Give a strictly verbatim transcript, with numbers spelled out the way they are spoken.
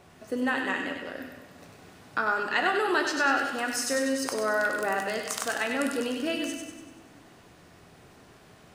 It's a nut-nut nibbler. Um, I don't know much about hamsters or rabbits, but I know guinea pigs